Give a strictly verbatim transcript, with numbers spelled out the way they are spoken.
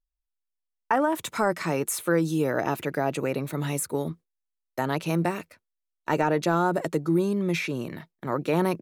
I left Park Heights for a year after graduating from high school. Then I came back. I got a job at the Green Machine, an organic